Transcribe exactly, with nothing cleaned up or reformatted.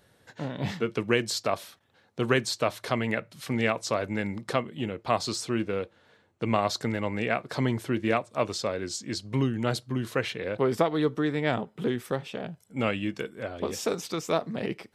mm. the, the red stuff, the red stuff coming at from the outside and then come, you know, passes through the the mask, and then on the out, coming through the out, other side is, is blue, nice blue fresh air. Well, is that what you're breathing out? Blue fresh air? No, you. Uh, what yeah. sense does that make?